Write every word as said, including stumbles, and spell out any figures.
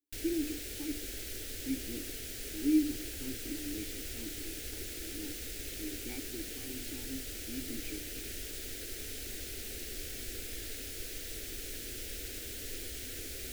We don't just fight it. We live it. Marines are constantly making contact with fight for the war. And the gaps we're problem solving, we can check that.